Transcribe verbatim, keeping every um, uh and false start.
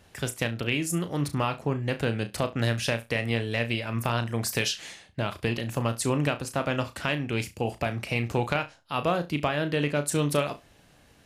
Christian Dresen und Marco Neppe mit Tottenham-Chef Daniel Levy am Verhandlungstisch. Nach Bild-Informationen gab es dabei noch keinen Durchbruch beim Kane-Poker, aber die Bayern-Delegation soll ab